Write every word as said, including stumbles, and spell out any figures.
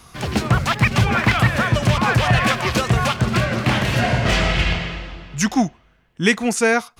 Du coup, les concerts,